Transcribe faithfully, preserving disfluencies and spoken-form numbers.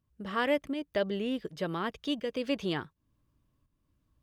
भारत में तब्लीग़ जमात की गतिविधियाँ।